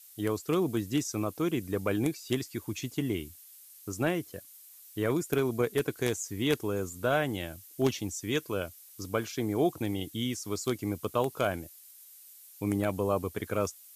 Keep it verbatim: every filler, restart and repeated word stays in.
Я устроил бы здесь санаторий для больных сельских учителей. Знаете, я выстроил бы этакое светлое здание, очень светлое, с большими окнами и с высокими потолками. У меня была бы прекрасная